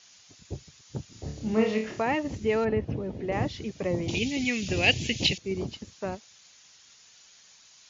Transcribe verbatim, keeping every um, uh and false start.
Magic Five сделали свой пляж и провели на нем двадцать четыре часа.